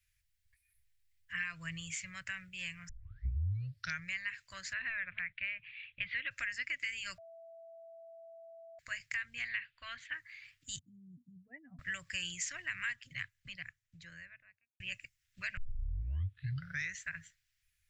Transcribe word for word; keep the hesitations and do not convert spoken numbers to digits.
Ah, buenísimo también. O sea, cambian las cosas de verdad que eso es lo, por eso es que te digo, pues cambian las cosas y, y- y bueno, lo que hizo la máquina, mira, yo de verdad que quería que, bueno, esas.